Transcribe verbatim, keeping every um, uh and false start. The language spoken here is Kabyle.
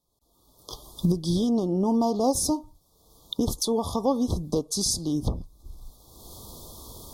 Deg yinen n umalas i tettwaxḍeb i tedda d tislit.